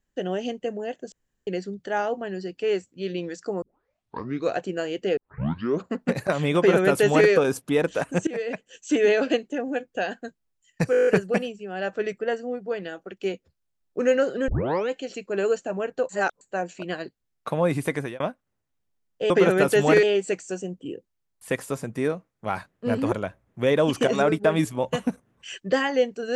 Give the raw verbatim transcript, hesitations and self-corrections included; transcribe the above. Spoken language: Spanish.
usted no ve gente muerta, tienes un trauma, no sé qué es. Y el niño es como, amigo, a ti nadie te ve. ¿Yo? Amigo, pero Obviamente, estás si muerto, veo, despierta. si, ve, si veo gente muerta. Pero es buenísima, la película es muy buena porque uno no, uno no ve que el psicólogo está muerto, o sea, hasta el final. ¿Cómo dijiste que se llama? Eh, No, pero estás Obviamente, si muerto. ve Sexto Sentido. ¿Sexto sentido? Va, me Ujú. antojarla. Voy a ir a buscarla Es muy ahorita buena. mismo. Dale, entonces.